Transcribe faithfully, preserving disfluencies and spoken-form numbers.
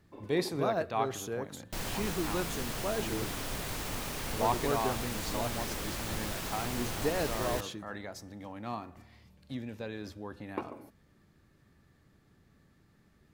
Basically but, like a doctor's verse appointment. Six, she who lives in pleasure, lock it off, being someone wants to do something during that time, is dead while she already got something going on, even if that is working out.